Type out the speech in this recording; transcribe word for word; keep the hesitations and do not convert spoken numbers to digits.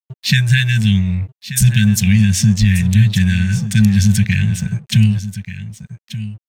现在那种资本主义的世界，你就会觉得真的就是这个样子，就就是这个样子，就。